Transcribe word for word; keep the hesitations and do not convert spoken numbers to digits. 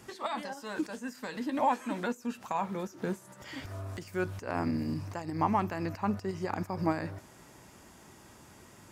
Das, das ist völlig in Ordnung, dass du sprachlos bist. Ich würde ähm, deine Mama und deine Tante hier einfach mal